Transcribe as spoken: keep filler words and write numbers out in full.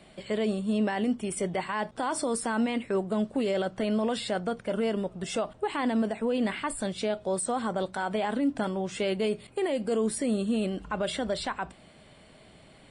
xiran yihiin maalintii saddexaad taasoo saameyn xoogan ku yeelatay nolosha dadka reer Muqdisho waxaana madaxweyne Xasan Sheekh oo soo hadal qaaday arrintan uu sheegay inay garowsan yihiin cabashada shacab